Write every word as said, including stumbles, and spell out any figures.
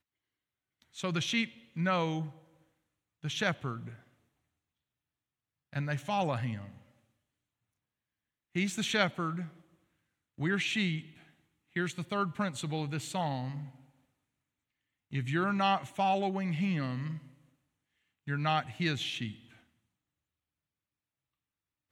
So the sheep know the shepherd, and they follow him. He's the shepherd. We're sheep. Here's the third principle of this psalm. If you're not following him, you're not his sheep.